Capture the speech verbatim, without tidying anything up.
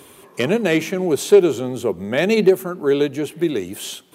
In a nation with citizens of many different religious beliefs,